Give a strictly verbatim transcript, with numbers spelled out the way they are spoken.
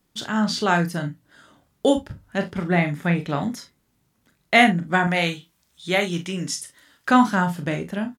aansluiten op het probleem van je klant en waarmee jij je dienst kan gaan verbeteren.